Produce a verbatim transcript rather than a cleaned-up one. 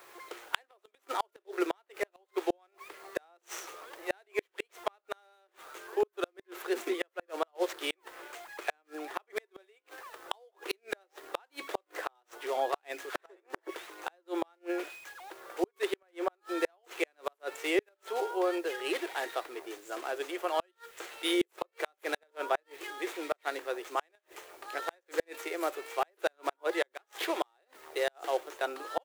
einfach so ein bisschen aus der Problematik herausgeboren, dass ja, die Gesprächspartner kurz- oder mittelfristig ja vielleicht auch mal ausgehen, ähm, habe ich mir jetzt überlegt, auch in das Buddy-Podcast-Genre einzusteigen. Also man holt sich immer jemanden, der auch gerne was erzählt dazu und redet einfach mit ihm zusammen. Also die von euch, die Podcast generell hören, weiß ich, wissen wahrscheinlich, was ich meine. Das heißt, wir werden jetzt hier immer zu zweit sein. Und mein heutiger Gast schon mal, der auch dann